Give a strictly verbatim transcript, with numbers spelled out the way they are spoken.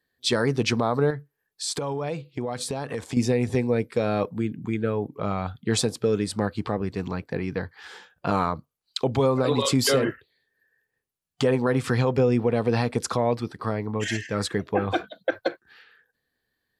Jerry, the Germometer, Stowaway. He watched that. If he's anything like uh, we we know uh, your sensibilities, Mark, he probably didn't like that either. Um, O'Boyle ninety-two said, "Getting ready for Hillbilly, whatever the heck it's called," with the crying emoji. That was great, Boyle.